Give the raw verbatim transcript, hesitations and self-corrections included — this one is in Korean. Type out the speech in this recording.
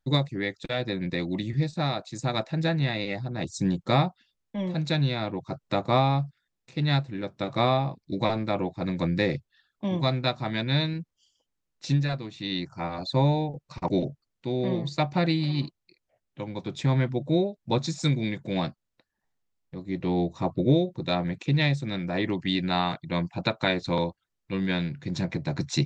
휴가 계획 짜야 되는데 우리 회사 지사가 탄자니아에 하나 있으니까 응, 탄자니아로 갔다가 케냐 들렸다가 우간다로 가는 건데 응, 우간다 가면은 진자 도시 가서 가고 또 응, 사파리 이런 것도 체험해보고 머치슨 국립공원 여기도 가보고 그다음에 케냐에서는 나이로비나 이런 바닷가에서 놀면 괜찮겠다. 그치?